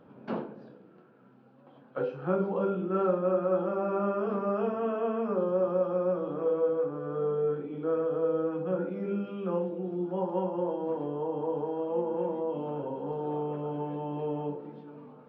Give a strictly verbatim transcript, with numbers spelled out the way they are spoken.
أشهد أن لا إله إلا الله